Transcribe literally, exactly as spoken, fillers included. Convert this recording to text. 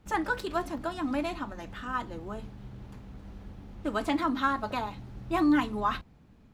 ฉันก็คิดว่าฉันก็ยังไม่ได้ทำอะไรพลาดเลยเว้ยหรือว่าฉันทำพลาดปะแกยังไงวะ